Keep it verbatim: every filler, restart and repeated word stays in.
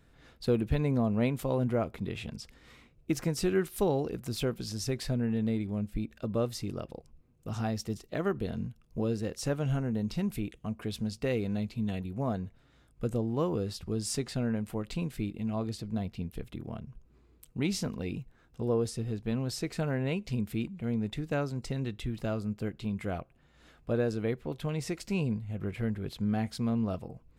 So depending on rainfall and drought conditions, it's considered full if the surface is six hundred eighty-one feet above sea level. The highest it's ever been was at seven hundred ten feet on Christmas Day in nineteen ninety-one, but the lowest was six hundred fourteen feet in August of nineteen fifty-one. Recently, the lowest it has been was six hundred eighteen feet during the two thousand ten to two thousand thirteen drought, but as of April twenty sixteen had returned to its maximum level.